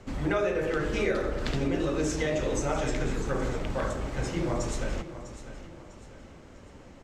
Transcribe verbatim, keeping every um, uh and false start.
You know that if you're here in the middle of this schedule, it's not just because you're perfect on the parts, because he wants to spend.